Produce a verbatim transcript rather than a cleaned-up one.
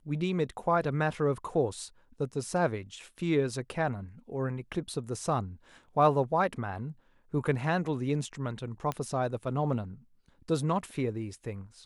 We deem it quite a matter of course that the savage fears a cannon or an eclipse of the sun, while the white man, who can handle the instrument and prophesy the phenomenon, does not fear these things.